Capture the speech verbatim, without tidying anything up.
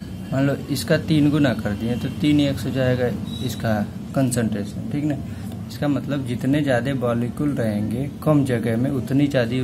मान लो इसका तीन गुना कर दिए तो तीन एक्स हो जाएगा इसका कंसंट्रेशन, ठीक ना। इसका मतलब जितने ज़्यादा मॉलिक्यूल रहेंगे कम जगह में उतनी ज़्यादा